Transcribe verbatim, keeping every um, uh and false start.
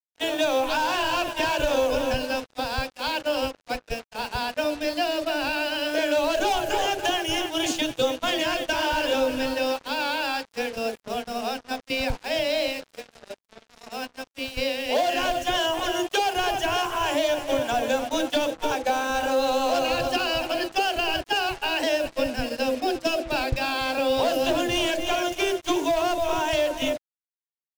मिलो आप यारो लंबा कारो पटदारो मिलो बारो रोज़ो धनी मुर्शिद बण्या दारो मिलो आ जड़ो थोड़ो नबी है जड़ो नबी ओ राजा उनजो राजा आहे पुनल मुंजो पगारो राजा उनजो राजा आहे पुनल मुंजो पगारो ओ सोनी कलगी तुगो पाए दी